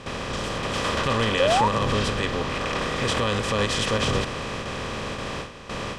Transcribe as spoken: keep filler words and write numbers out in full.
Not really, I just want to half into people. This guy in the face especially.